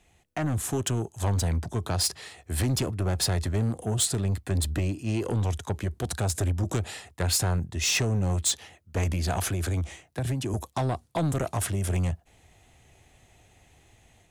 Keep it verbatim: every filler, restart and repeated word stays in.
En een foto van zijn boekenkast vind je op de website wim oosterlink punt b e onder het kopje podcast drie boeken. Daar staan de show notes bij deze aflevering. Daar vind je ook alle andere afleveringen